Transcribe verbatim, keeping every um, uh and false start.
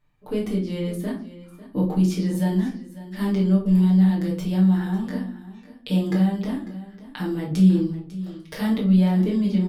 Okwetegyereza, okwikirizana kandi n'obunywani ahagati y'amahanga, enganda, amadiini kandi buyambe emirimo